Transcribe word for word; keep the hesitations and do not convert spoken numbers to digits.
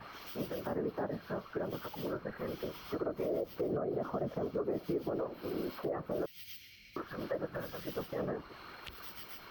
intentar evitar esos grandes acúmulos de gente. Yo creo que, que no hay mejor ejemplo que decir, bueno, ¿qué hacen los ante estas situaciones?